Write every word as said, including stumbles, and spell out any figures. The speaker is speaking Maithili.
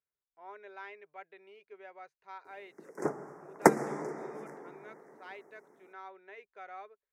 ऑनलाइन बड्ड नीक व्यवस्था अछि, मुदा जँ कोनो ढङ्गक साइटक चुनाव नहि करब